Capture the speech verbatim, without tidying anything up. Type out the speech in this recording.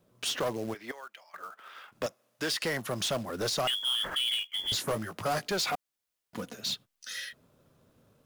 struggle with your daughter, but this came from somewhere. This is from your practice. How with this?